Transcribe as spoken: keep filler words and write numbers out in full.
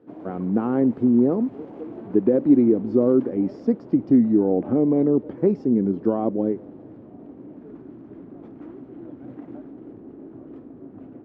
Around nine p m, the deputy observed a sixty-two-year-old homeowner pacing in his driveway